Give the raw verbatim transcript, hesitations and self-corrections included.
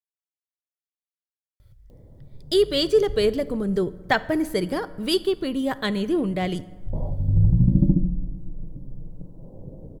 ఈ పేజీల పేర్లకు ముందు తప్పనిసరిగా వికీపీడియా అనేది ఉండాలి.